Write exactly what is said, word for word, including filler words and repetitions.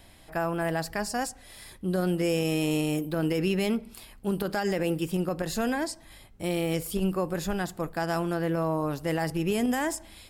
cada una de las casas, donde, donde viven un total de veinticinco personas, eh, cinco personas por cada uno de los de las viviendas,